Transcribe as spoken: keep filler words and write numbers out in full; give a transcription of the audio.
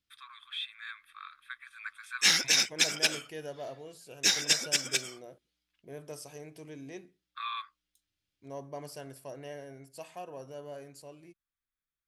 يفطر ويخش ينام، ففكرة إنك تسافر دي. احنا كنا بنعمل كده بقى. بص احنا كنا مثلا بن... بنفضل صاحيين طول الليل، اه. نقعد بقى مثلا نتف... ن- نتسحر، وبعدها بقى إيه، نصلي.